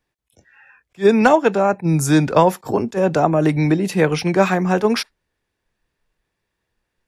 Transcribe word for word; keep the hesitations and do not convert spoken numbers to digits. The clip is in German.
Genauere Daten sind aufgrund der damaligen militärischen Geheimhaltung